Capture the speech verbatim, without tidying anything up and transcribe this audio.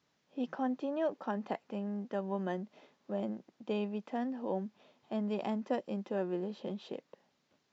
he continued contacting the woman when they returned home and they entered into A relationship